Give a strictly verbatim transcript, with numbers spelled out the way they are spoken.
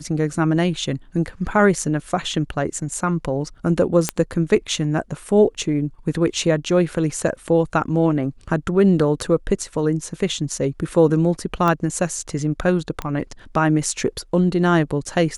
examination and comparison of fashion plates and samples, and that was the conviction that the fortune with which she had joyfully set forth that morning had dwindled to a pitiful insufficiency before the multiplied necessities imposed upon it by Miss Tripp's undeniable taste